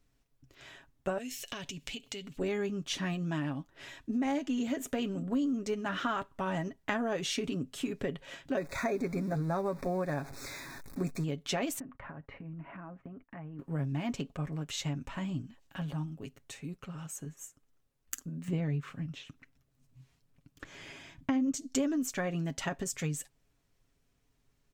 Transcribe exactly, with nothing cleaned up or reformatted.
Both are depicted wearing chainmail. Maggie has been winged in the heart by an arrow-shooting Cupid located in the lower border, with the adjacent cartoon housing a romantic bottle of champagne along with two glasses. Very French. And demonstrating the tapestry's